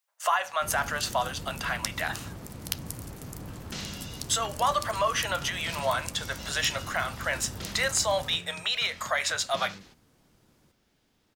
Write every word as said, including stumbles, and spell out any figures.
five months after his father's untimely death. So while the promotion of Ju Yun-won to the position of Crown Prince did solve the immediate crisis of a